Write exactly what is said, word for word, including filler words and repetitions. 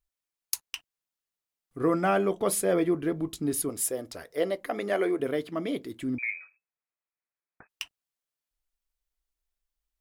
Ronalo Kosewe yudre but Nison Center. En kama inyalo yude rech mamit e chuny